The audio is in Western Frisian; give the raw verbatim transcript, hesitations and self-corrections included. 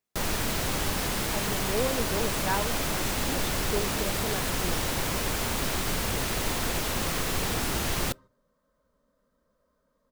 As in moaie jonge frou as fierste puntje fan achteren.